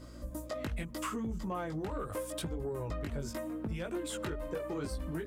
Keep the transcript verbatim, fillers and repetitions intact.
and prove my worth to the world, because the other script that was written